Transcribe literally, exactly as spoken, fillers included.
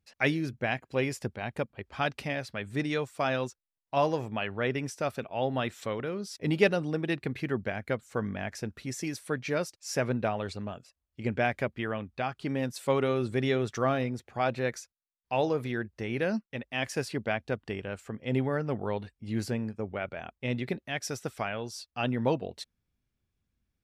I use Backblaze to back up my podcast, my video files, all of my writing stuff, and all my photos. And you get unlimited computer backup from Macs and P Cs for just seven dollars a month. You can back up your own documents, photos, videos, drawings, projects, all of your data, and access your backed up data from anywhere in the world using the web app. And you can access the files on your mobile too.